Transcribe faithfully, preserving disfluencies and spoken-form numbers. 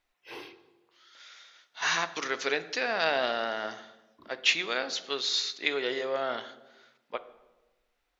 Ah, pues referente a, a Chivas, pues digo, ya lleva